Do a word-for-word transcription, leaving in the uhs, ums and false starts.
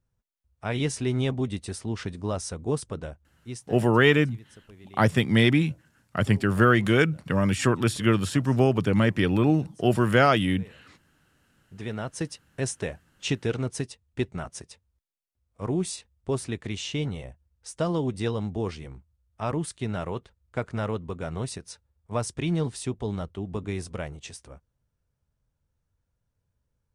Overrated? I think maybe. I think they're very good. They're on the short list to go to the Super Bowl, but they might be a little overvalued. двенадцать эс тэ четырнадцать пятнадцать. Русь после крещения стала уделом Божьим, а русский народ, как народ-богоносец, воспринял всю полноту богоизбранничества.